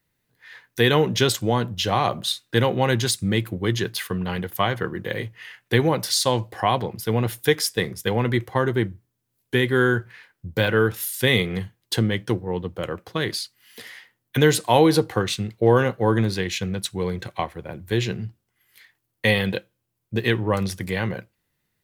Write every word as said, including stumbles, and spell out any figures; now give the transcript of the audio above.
They don't just want jobs. They don't wanna just make widgets from nine to five every day. They want to solve problems. They wanna fix things. They wanna be part of a bigger, better thing to make the world a better place. And there's always a person or an organization that's willing to offer that vision. And th- it runs the gamut.